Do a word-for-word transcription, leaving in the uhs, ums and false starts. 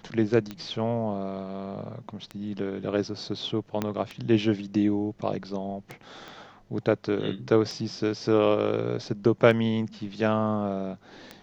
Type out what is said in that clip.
toutes les addictions, euh, comme je t'ai dit, le- les réseaux sociaux, pornographie, les jeux vidéo par exemple, où tu as, Mm. aussi ce- ce- cette dopamine qui vient, euh,